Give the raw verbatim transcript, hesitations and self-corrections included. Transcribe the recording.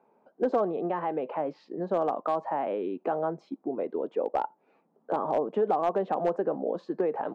那时候你应该还没开始，那时候老高才刚刚起步没多久吧。然后就是老高跟小莫这个模式对谈